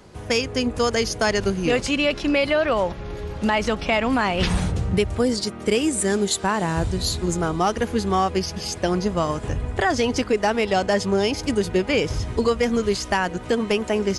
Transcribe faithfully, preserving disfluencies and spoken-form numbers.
feito em toda a história do Rio? Eu diria que melhorou, mas eu quero mais. Depois de três anos parados, os mamógrafos móveis estão de volta. Pra gente cuidar melhor das mães e dos bebês. O governo do estado também está investindo